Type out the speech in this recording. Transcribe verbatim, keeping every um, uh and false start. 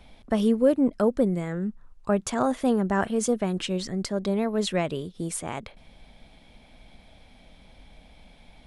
But he wouldn't open them or tell a thing about his adventures until dinner was ready, he said.